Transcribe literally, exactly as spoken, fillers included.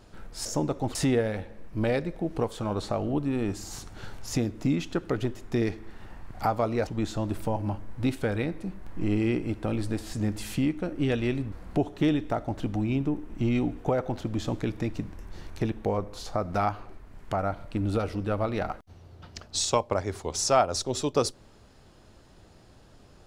São da se é médico, profissional da saúde, cientista, para a gente ter avaliar a distribuição de forma diferente, e então ele se identifica e ali ele por que ele está contribuindo e o, qual é a contribuição que ele tem que que ele possa dar para que nos ajude a avaliar. Só para reforçar, as consultas